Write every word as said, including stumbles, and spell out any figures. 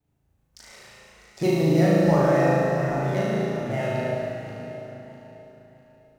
Till min hjälp har jag en, en artikel med